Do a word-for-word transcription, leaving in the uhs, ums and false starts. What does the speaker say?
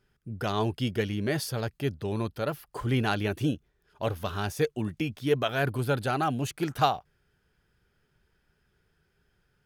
گاؤں کی گلی میں سڑک کے دونوں طرف کھلی نالیاں تھیں اور وہاں سے الٹی کیے بغیر گزر جانا مشکل تھا۔